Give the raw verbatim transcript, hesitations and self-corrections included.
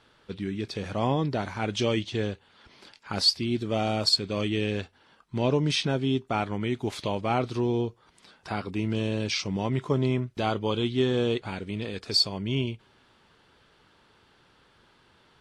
رادیویی تهران در هر جایی که هستید و صدای ما رو میشنوید، برنامه گفت‌وآورد رو تقدیم شما میکنیم درباره پروین اعتصامی.